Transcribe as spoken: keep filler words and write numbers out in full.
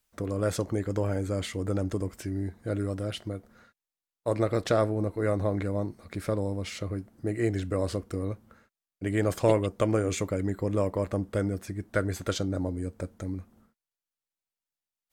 a Leszoknék a dohányzásról, de nem tudok című előadást, mert adnak a csávónak olyan hangja van, aki felolvassa, hogy még én is bealszok tőle. Pedig én azt hallgattam nagyon sokáig, mikor le akartam tenni a cigit, természetesen nem amiatt tettem le.